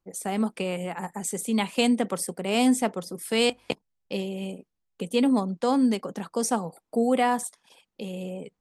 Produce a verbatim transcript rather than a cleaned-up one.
sabemos que asesina gente por su creencia, por su fe, eh, que tiene un montón de otras cosas oscuras. Eh,